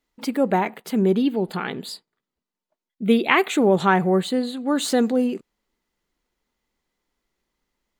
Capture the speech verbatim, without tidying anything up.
to go back to medieval times. The actual high horses were simply